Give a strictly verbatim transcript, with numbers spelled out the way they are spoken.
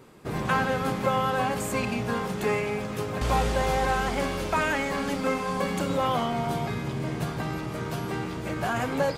I never thought I'd see the day. I thought that I had finally moved along, and I had let